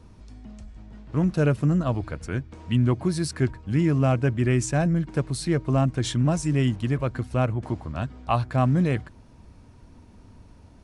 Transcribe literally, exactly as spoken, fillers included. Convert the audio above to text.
Rum tarafının avukatı, bin dokuz yüz kırklı yıllarda bireysel mülk tapusu yapılan taşınmaz ile ilgili vakıflar hukukuna, ahkâm-ül evk